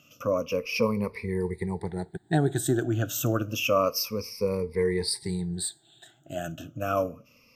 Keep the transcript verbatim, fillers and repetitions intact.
project showing up here. We can open it up and we can see that we have sorted the shots with uh, various themes. And now